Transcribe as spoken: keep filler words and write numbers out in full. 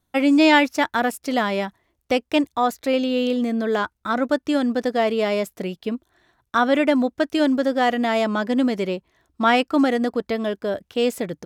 കഴിഞ്ഞയാഴ്ച അറസ്റ്റിലായ തെക്കൻ ഓസ്ട്രേലിയയിൽ നിന്നുള്ള അറുപത്തിയൊൻപതുകാരിയായ സ്ത്രീക്കും അവരുടെ മുപ്പത്തിയൊൻപതുകാരനായ മകനുമെതിരെ മയക്കുമരുന്ന് കുറ്റങ്ങൾക്ക് കേസെടുത്തു.